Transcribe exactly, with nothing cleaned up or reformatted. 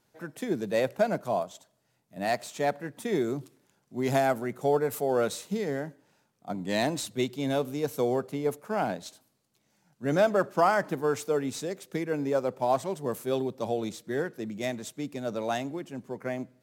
two, the day of Pentecost. In Acts chapter two, we have recorded for us here, again, speaking of the authority of Christ. Remember, prior to verse thirty-six, Peter and the other apostles were filled with the Holy Spirit. They began to speak in other language and proclaim